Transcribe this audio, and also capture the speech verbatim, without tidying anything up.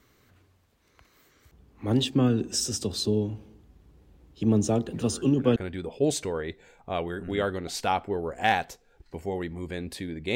Manchmal ist es doch so, jemand sagt etwas unüberlegt. We're going to do the whole story. Uh, we're, we are going to stop where we're at before we move into the game.